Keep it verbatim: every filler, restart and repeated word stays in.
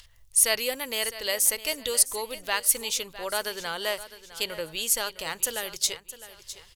சரியான நேரத்துல second dose Covid vaccination போடாததுனால என்னோட வீசா கேன்சல் ஆயிடுச்சு.